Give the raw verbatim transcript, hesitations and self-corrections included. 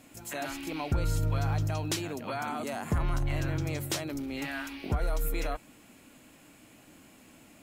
I keep my wishes well, I don't need a wow. Yeah, how my enemy a friend of me? Why y'all feed off?